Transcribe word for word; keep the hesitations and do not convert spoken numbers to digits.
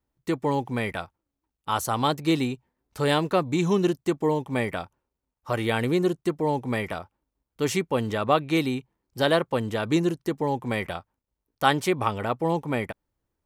नृत्य पळोवंक मेळटा, आसामांत गेलीं थंय आमकां बिहू नृत्य पळोवंक मेळटा, हरयाणवी नृत्य पळोवंक मेळटा, तशीं पंजाबाक गेलीं जाल्यार पंजाबी नृत्य पळोवंक मेळटा, तांचें भांगडा पळोवंक मेळटा.